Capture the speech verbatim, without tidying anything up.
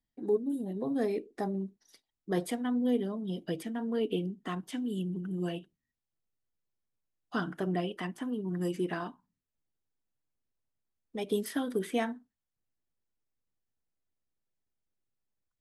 bốn mươi người, mỗi người tầm bảy trăm năm mươi được không nhỉ? Bảy trăm năm mươi đến tám trăm nghìn một người. Khoảng tầm đấy, tám trăm nghìn một người gì đó. Mày tính sâu thử xem.